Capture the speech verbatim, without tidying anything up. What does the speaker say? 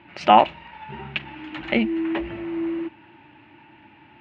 Stop. Hey.